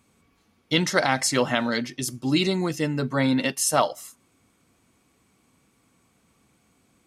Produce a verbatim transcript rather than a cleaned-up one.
Intraaxial hemorrhage is bleeding within the brain itself.